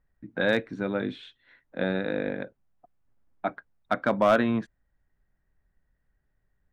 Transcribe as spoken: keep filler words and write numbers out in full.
techs, elas é, ac- acabarem